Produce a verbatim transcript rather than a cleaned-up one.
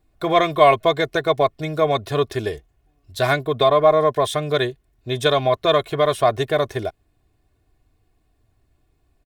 ଅକ୍ବରଙ୍କ ଅଳ୍ପ କେତେକ ପତ୍ନୀଙ୍କ ମଧ୍ୟରୁ ଥିଲେ, ଯାହାଙ୍କୁ ଦରବାରର ପ୍ରସଙ୍ଗରେ ନିଜର ମତ ରଖିବାର ସ୍ୱାଧିକାର ଥିଲା ।